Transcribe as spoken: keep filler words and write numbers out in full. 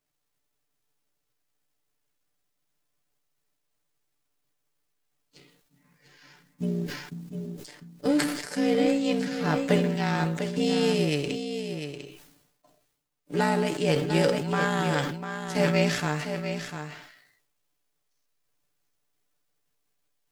เออเคยได้ยินค่ะเป็นงานที่รายละเอียดเยอะมากใช่ไหมคะใช่ไหมคะ